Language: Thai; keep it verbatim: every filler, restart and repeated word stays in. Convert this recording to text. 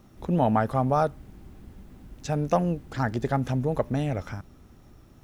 คุณหมอหมายความว่าฉันต้องหากิจกรรมทำร่วมกับแม่เหรอคะ